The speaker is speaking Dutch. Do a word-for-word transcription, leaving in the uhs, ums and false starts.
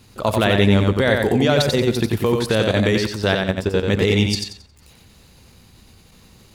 afleidingen beperken om juist even een stukje focus te hebben en bezig te zijn met, uh, met één iets.